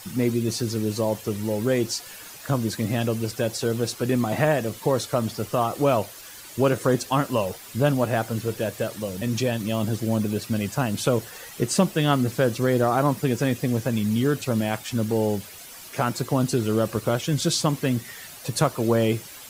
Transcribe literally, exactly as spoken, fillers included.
maybe this is a result of low rates. Companies can handle this debt service. But in my head, of course, comes the thought, well, what if rates aren't low? Then what happens with that debt load? And Janet Yellen has warned of this many times. So it's something on the Fed's radar. I don't think it's anything with any near-term actionable consequences or repercussions, just something to tuck away